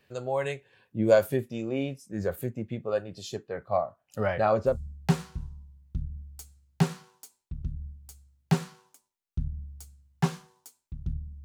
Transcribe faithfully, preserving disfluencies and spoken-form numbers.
in the morning, you have fifty leads. These are fifty people that need to ship their car. Right. Now it's up.